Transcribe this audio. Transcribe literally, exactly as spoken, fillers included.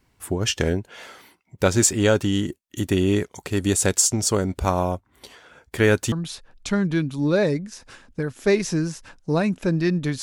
vorstellen. Das ist eher die Idee, okay, wir setzen so ein paar kreative turned into legs, their faces lengthened into